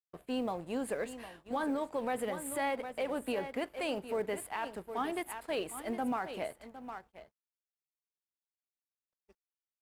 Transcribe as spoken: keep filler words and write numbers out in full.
female users. One local resident said it would be a good thing for this app to find its place in the market.